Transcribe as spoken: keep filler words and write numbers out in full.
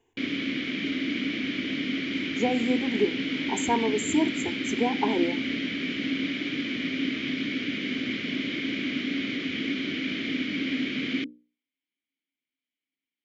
Я ее люблю, а самого сердца тебя Ария.